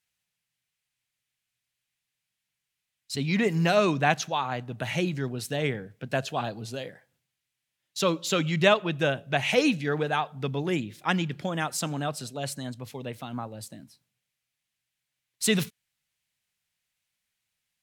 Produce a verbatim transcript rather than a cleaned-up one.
So you didn't know that's why the behavior was there, but that's why it was there. So, so you dealt with the behavior without the belief. I need to point out someone else's less thans before they find my less thans. See, the